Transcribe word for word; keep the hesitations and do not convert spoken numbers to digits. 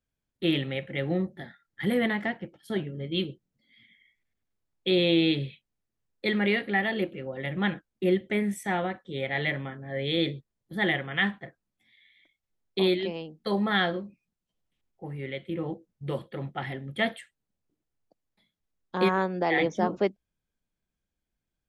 Él me pregunta, Ale, ven acá, ¿qué pasó? Yo le digo, eh, el marido de Clara le pegó a la hermana. Él pensaba que era la hermana de él, o sea, la hermanastra. Ok. Él, tomado, cogió y le tiró dos trompas al muchacho. El Ándale, o sea, muchacho, fue